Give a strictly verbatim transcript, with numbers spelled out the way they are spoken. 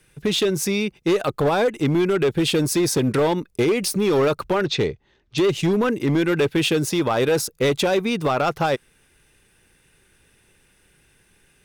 deficiency એ acquired ઇમ્યુનોડેફિશિયન્સી syndrome એઇડ્સની ઓળખ પણ છે, જે હ્યુમન ઇમ્યુનોડેફિશિયન્સી વાયરસ એચઆઈવી દ્વારા થાય